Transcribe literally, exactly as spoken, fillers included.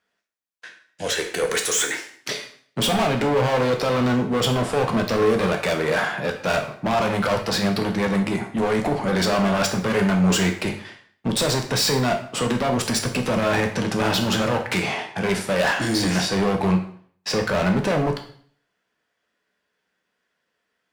musiikkiopistossani. No Samani duohan oli jo tällainen, voi sanoa, folk metalli edelläkävijä, että Maarenin kautta siihen tuli tietenkin joiku, eli saamelaisten perinnön musiikki. Mutta sä sitten siinä soitit akustista kitaraa ja heittelit vähän semmoisia rockiriffejä mm. sinne se joikun sekaan. Miten mut